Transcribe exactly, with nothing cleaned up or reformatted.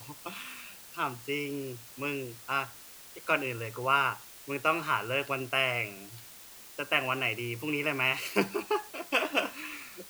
ถามจริงมึงอ่ะก่อนอื่นเลยกูว่ามึงต้องหาเลิกวันแต่งจะแต่งวันไหนดีพรุ่งนี้เลยไหม